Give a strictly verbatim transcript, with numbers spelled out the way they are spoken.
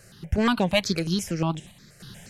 point qu'en fait il existe aujourd'hui